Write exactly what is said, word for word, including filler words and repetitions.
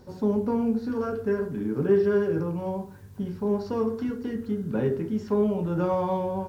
Sont donc sur la terre dure légèrement, qui font sortir tes petites bêtes qui sont dedans.